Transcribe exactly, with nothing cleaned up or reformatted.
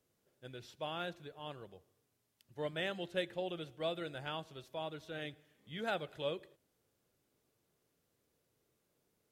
and the despised to the honorable. For a man will take hold of his brother in the house of his father, saying, You have a cloak,